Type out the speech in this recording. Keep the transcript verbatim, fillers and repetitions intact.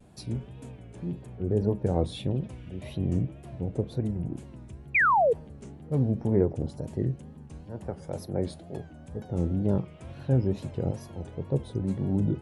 Ici, toutes les opérations définies dans Top Solid Wood. Comme vous pouvez le constater, l'interface Maestro est un lien très efficace entre Top Solid Wood